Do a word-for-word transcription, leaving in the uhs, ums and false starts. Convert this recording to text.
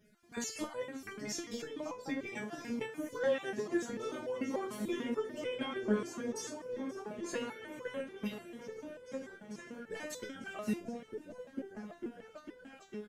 This time, Mister Tree Bob's thinking of being Fred is missing the one part favorite canine residence. He's a Fred. That's good enough.